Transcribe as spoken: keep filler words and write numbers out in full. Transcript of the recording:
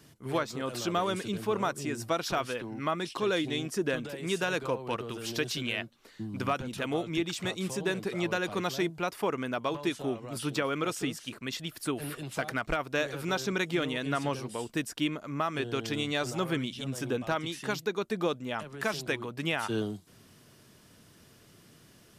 Właśnie otrzymałem informację z Warszawy. Mamy kolejny incydent niedaleko portu w Szczecinie. Dwa dni temu mieliśmy incydent niedaleko naszej platformy na Bałtyku z udziałem rosyjskich myśliwców. Tak naprawdę w naszym regionie na Morzu Bałtyckim mamy do czynienia z nowymi incydentami każdego tygodnia, każdego dnia.